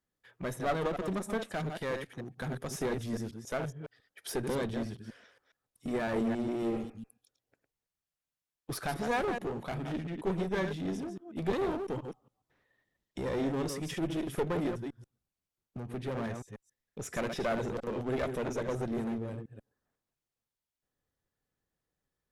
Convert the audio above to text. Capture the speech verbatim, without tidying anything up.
Mas lá na Europa tem bastante carro que é, tipo, carro que passeia a diesel, sabe? Tipo, sedã a diesel. E aí... Os caras fizeram, pô, um carro de, de corrida a diesel e ganhou, pô. E aí no ano seguinte ele foi banido. Não podia mais. Os caras tiraram obrigatórios a gasolina agora.